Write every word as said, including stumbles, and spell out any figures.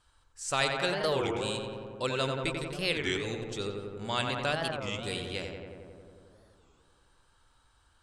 Cycle दौड़ गी Olympic खेढ दे रूप च मान्यता दित्ती गेई ऐ।